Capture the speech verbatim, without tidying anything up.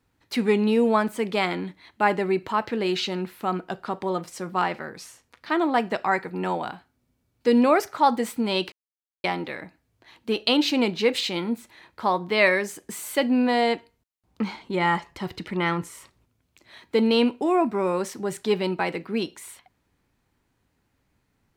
to renew once again by the repopulation from a couple of survivors, kind of like the Ark of Noah. The Norse called the snake Gander. The ancient Egyptians called theirs Sedme... Yeah, tough to pronounce. The name Ouroboros was given by the Greeks.